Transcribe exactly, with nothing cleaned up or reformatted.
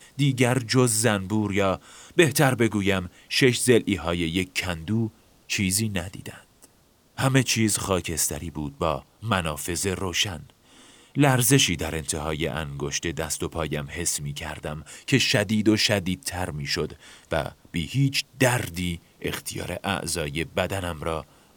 دیگر جز زنبور یا بهتر بگویم شش ضلعی های یک کندو چیزی ندیدند. همه چیز خاکستری بود با منافذ روشن. لرزشی در انتهای انگشت دست و پایم حس می کردم که شدید و شدیدتر می شد و بی هیچ دردی اختیار اعضای بدنم را